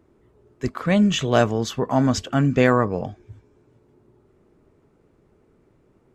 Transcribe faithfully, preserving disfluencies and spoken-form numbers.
The cringe levels were almost unbearable.